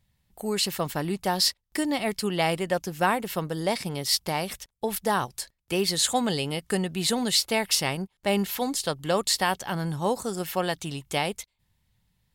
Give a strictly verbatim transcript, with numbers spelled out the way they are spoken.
Koersen van valuta's kunnen ertoe leiden dat de waarde van beleggingen stijgt of daalt. Deze schommelingen kunnen bijzonder sterk zijn bij een fonds dat blootstaat aan een hogere volatiliteit